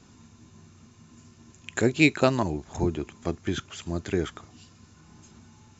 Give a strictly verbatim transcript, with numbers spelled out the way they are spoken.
какие каналы входят в подписку смотрешка